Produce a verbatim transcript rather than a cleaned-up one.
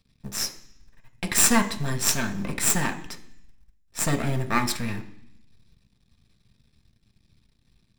"Accept, my son, accept," said Anne of Austria.